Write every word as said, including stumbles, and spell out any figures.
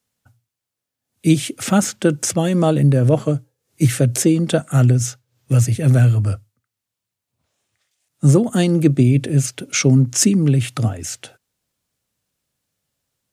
Ich faste zweimal in der Woche, ich verzehnte alles, was ich erwerbe. So ein Gebet ist schon ziemlich dreist.